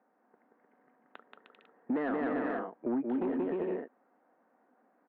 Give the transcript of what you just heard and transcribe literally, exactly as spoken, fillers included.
Now, now we can't